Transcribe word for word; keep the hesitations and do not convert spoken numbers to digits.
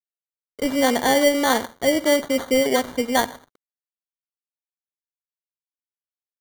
is none other than Ogo Sister What's It Like.